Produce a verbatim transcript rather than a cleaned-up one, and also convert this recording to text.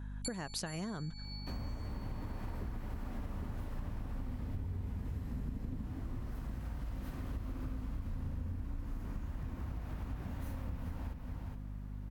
Perhaps I am.